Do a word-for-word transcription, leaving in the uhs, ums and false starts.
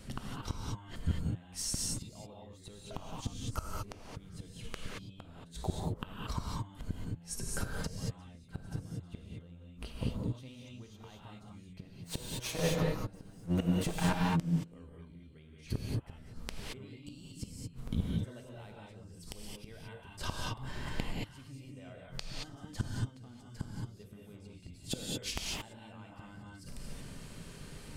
See all of your search options, research free, score, customize, customize your link, change which icons you can check, to add, or rearrange your icons. Really easy. Select the icons displayed here at the top. As you can see, there are tons, tons, tons, tons of different ways you can search, add icons,